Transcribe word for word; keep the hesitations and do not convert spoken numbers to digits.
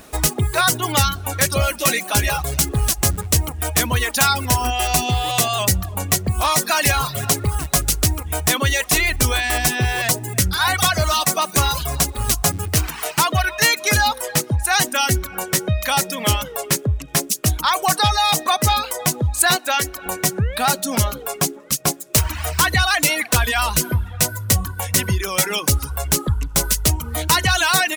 Katunga etol tolikalia emonye tango okalia emonye tidwe ai madolo papa agora dikira Satan Katunga agora papa Satan Katunga ajala ni kalia ibiroro ajala ni